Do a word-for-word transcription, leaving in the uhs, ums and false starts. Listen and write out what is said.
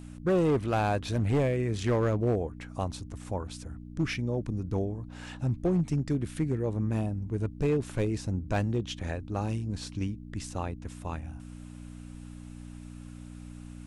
"Brave lads, and here is your reward," answered the forester, pushing open the door and pointing to the figure of a man with a pale face and bandaged head lying asleep beside the fire.